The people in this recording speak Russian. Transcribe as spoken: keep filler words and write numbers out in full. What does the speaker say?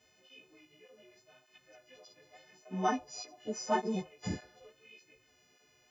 Мать Уфа нет.